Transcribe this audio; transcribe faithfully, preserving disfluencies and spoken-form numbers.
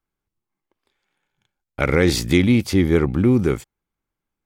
Разделите верблюдов